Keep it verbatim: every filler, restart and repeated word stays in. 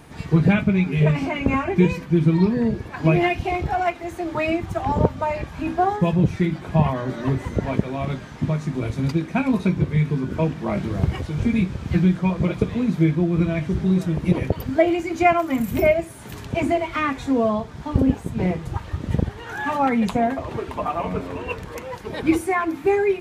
What's happening is... Can I hang out a bit? There's, there's a little... Like, I mean, I can't go like this and wave to all of my people? Bubble-shaped car with like a lot of plexiglass, and it kind of looks like the vehicle the Pope rides around. So Judy has been caught, but it's a police vehicle with an actual policeman in it. Ladies and gentlemen, this is an actual policeman. How are you, sir? You sound very